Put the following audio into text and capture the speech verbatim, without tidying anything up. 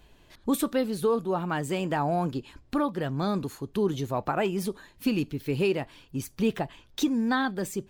O supervisor do armazém da O N G Programando o Futuro de Valparaíso, Felipe Ferreira, explica que nada se